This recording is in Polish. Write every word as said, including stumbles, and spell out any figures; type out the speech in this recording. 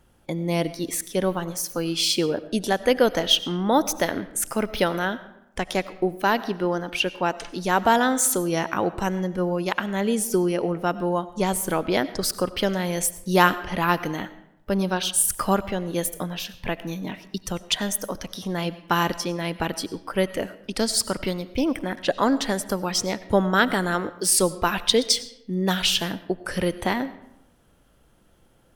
energii, skierowanie swojej siły. I dlatego też mottem Skorpiona, tak jak u wagi było na przykład ja balansuję, a u panny było ja analizuję, u lwa było ja zrobię, to Skorpiona jest ja pragnę. Ponieważ Skorpion jest o naszych pragnieniach i to często o takich najbardziej, najbardziej ukrytych. I to jest w Skorpionie piękne, że on często właśnie pomaga nam zobaczyć nasze ukryte